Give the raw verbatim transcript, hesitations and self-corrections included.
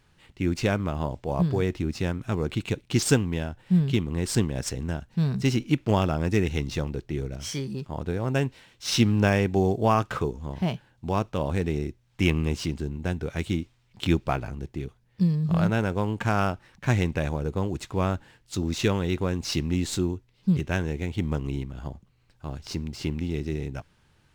抽签嘛吼，跋杯抽签，啊无去去算命，嗯、去问迄算命神啊，嗯，这是一般人的这个现象就对啦。是，吼、哦，就讲咱心内无瓦靠吼，无法度迄个定的时阵，咱就爱去求别人就对。嗯，啊，咱若讲较较现代化，就讲有一寡咨商的一款心理师，会当会去问伊嘛吼，哦，心心理的这个